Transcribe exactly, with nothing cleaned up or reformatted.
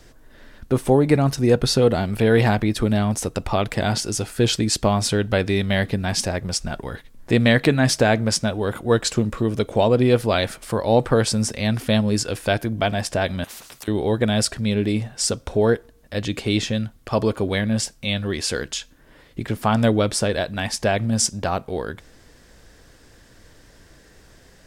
Before we get on to the episode, I'm very happy to announce that the podcast is officially sponsored by the American Nystagmus Network. The American Nystagmus Network works to improve the quality of life for all persons and families affected by nystagmus through organized community, support, education, public awareness, and research. You can find their website at nystagmus dot org.